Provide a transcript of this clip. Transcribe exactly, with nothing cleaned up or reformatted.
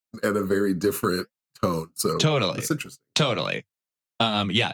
and a very different tone. So totally, it's interesting. Totally. Um, yeah,